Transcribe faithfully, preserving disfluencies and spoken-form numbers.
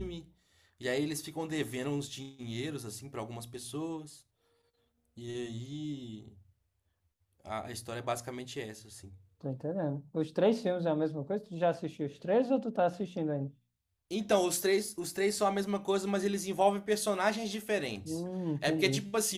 E aí eles ficam devendo uns dinheiros, assim, pra algumas pessoas. E aí a, a história é basicamente essa, assim. Tô entendendo. Os três filmes é a mesma coisa? Tu já assistiu os três ou tu tá assistindo ainda? Então, os três, os três são a mesma coisa, mas eles envolvem personagens diferentes. Hum, É porque, entendi. tipo assim,